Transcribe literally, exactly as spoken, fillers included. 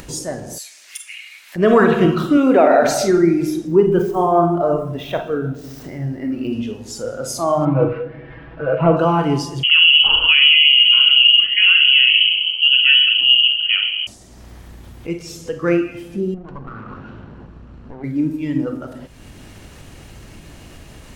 says. And then we're going to conclude our, our series with the song of the shepherds and, and the angels, a, a song of, of how God is, is It's the great theme of the reunion of, of